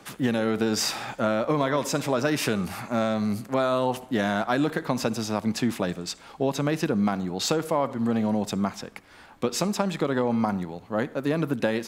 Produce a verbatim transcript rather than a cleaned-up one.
you know, there's, uh, oh my God, centralization. Um, well, yeah, I look at consensus as having two flavors, automated and manual. So far, I've been running on automatic. But sometimes you've got to go on manual, right? At the end of the day, it's